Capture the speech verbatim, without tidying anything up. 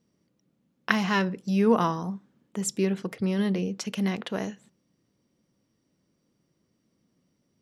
I have you all, this beautiful community, to connect with.